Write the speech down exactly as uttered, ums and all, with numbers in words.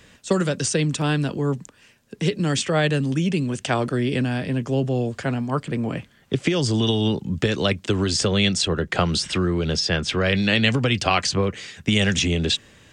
sort of at the same time that we're hitting our stride and leading with Calgary in a in a global kind of marketing way. It feels a little bit like the resilience sort of comes through in a sense, right? And, and everybody talks about the energy industry.